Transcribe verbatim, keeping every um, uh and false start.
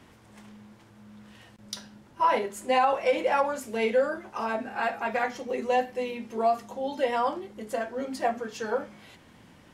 Hi, it's now eight hours later. I'm, I, I've actually let the broth cool down. It's at room temperature.